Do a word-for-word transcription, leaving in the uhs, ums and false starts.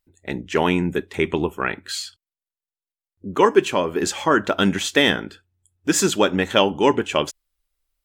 and join the table of ranks. Gorbachev is hard to understand. This is what Mikhail Gorbachev